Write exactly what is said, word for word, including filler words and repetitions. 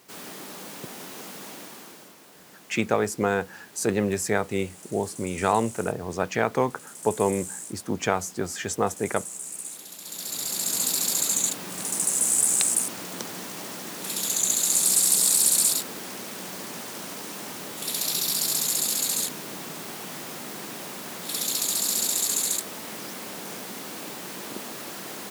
Čítali sme sedemdesiaty ôsmy žalm, teda jeho začiatok, potom istú časť z šestnástej kapitoly.